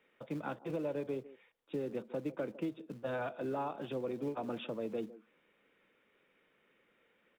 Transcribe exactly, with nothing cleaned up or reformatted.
تقیم اغیزه لري چې د اقتصادي کړکېچ د لا ژورېدو عمل شوی دی.